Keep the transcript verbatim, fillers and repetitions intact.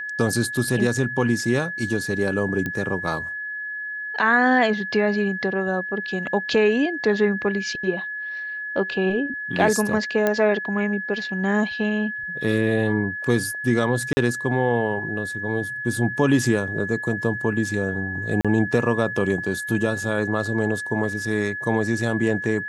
Entonces tú En- serías el policía y yo sería el hombre interrogado. Ah, eso te iba a decir interrogado por quién. Ok, entonces soy un policía. Ok, algo Listo. más que vas a ver como de mi personaje. Em, pues digamos que eres como, no sé cómo es, pues un policía, te cuenta un policía en, en un interrogatorio, entonces tú ya sabes más o menos cómo es ese, cómo es ese ambiente